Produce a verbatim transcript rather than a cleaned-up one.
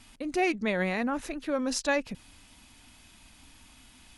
Indeed, Mary Ann, I think you are mistaken.